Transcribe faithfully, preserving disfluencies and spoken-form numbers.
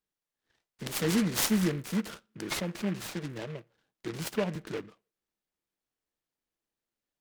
Il s'agit du sixième titre de champion du Suriname de l'histoire du club.